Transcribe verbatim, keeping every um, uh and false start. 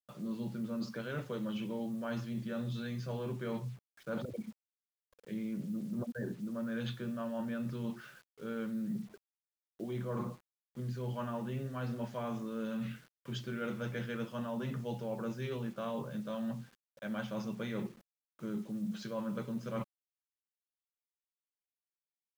nos últimos anos de carreira foi, mas jogou mais de vinte anos em solo europeu, percebes? E de, maneira, de maneiras que normalmente um, o Igor conheceu o Ronaldinho mais numa fase posterior da carreira de Ronaldinho, que voltou ao Brasil e tal, então é mais fácil para ele, que, como possivelmente acontecerá